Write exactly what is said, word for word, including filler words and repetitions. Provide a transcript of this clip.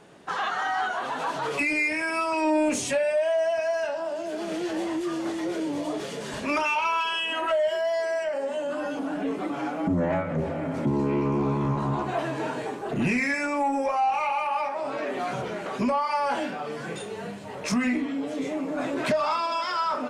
You share my rent. You are my dream come